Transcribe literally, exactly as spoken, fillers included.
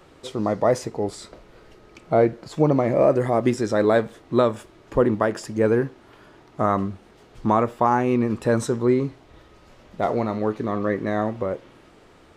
For my bicycles, I, it's one of my other hobbies is I love, love putting bikes together, um, modifying intensively. That one I'm working on right now, but